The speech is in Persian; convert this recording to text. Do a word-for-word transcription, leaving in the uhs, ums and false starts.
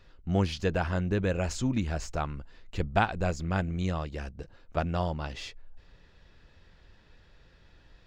مژده دهنده به رسولی هستم که بعد از من می آید و نامش